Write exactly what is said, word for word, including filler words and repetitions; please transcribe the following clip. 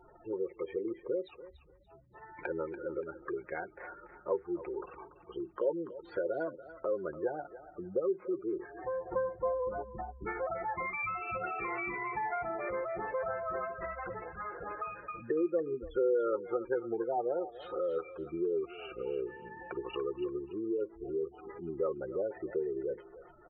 els especialistes han, han explicat el futur. O sigui, com serà el menjar del futur. Bé, doncs, eh, Francesc Morgades, eh, estudiós, eh, professor de biologia, estudiós del menjar, escriptor de diversos